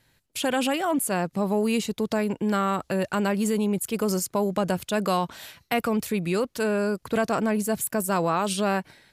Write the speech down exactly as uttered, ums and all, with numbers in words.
przerażające. Powołuje się tutaj na analizę niemieckiego zespołu badawczego Econtribute, która to analiza wskazała, że